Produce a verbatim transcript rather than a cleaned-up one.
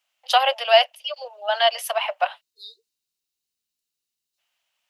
اتشهرت دلوقتي وأنا لسه باحبها. إمم.